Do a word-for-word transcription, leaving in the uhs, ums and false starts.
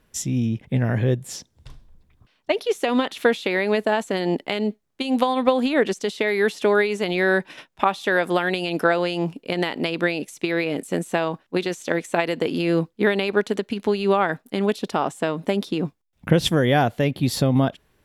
see in our hoods. Thank you so much for sharing with us and, and being vulnerable here just to share your stories and your posture of learning and growing in that neighboring experience. And so we just are excited that you, you're a neighbor to the people you are in Wichita. So thank you. Christopher, yeah, thank you so much.